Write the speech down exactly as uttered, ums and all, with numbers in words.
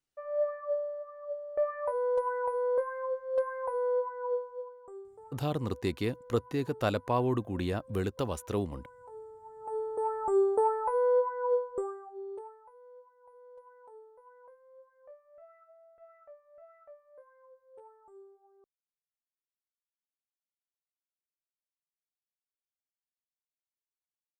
ഗാന്ധാർ നൃത്യയ്ക്ക് പ്രത്യേക തലപ്പാവോടുകൂടിയ വെളുത്ത വസ്ത്രവുമുണ്ട്.